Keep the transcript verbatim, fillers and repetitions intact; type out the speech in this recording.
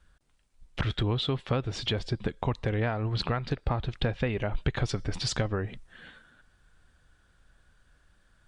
Frutuoso further suggested that Corte-Real was granted part of Terceira because of this discovery.